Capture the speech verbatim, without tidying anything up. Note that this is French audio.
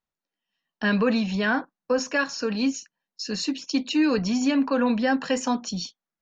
Un Bolivien, Óscar Solís, se substitue au dixième Colombien pressenti.